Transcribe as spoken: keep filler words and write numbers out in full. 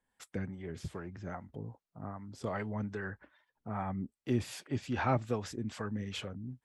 ten years, for example. Um, so I wonder um, if if you have those information,